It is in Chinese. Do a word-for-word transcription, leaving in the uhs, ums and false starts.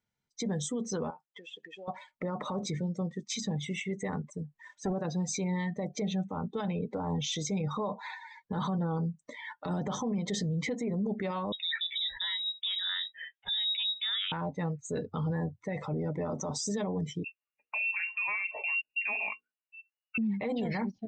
基本素质吧，就是比如说不要跑几分钟就气喘吁吁这样子。所以我打算先在健身房锻炼一段时间以后，然后呢，呃，到后面就是明确自己的目标啊，这样子，然后呢，再考虑要不要找私教的问题。哎，你呢？